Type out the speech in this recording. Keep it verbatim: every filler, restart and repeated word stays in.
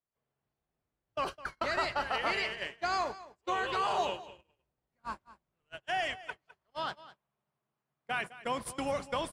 Get it! Hit it! Go! Score a goal! Hey! Come on! Guys, don't store, don't